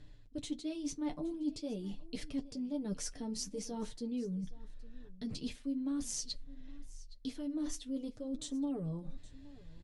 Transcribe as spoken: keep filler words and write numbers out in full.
But today is my only day, if Captain Lennox comes this afternoon, and if we must, if I must really go tomorrow.